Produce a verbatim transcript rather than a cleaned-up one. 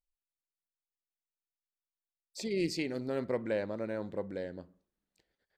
Sì, sì, non, non è un problema, non è un problema.